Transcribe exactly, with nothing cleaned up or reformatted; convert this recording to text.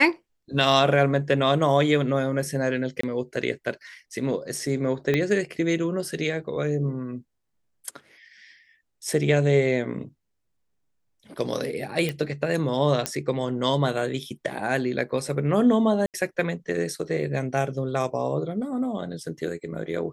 No, realmente no, no, oye, no es un escenario en el que me gustaría estar. Si me, si me gustaría describir uno, sería, co- em, sería de, em, como de, ay, esto que está de moda, así como nómada digital y la cosa, pero no nómada exactamente de eso de, de andar de un lado para otro, no, no, en el sentido de que me habría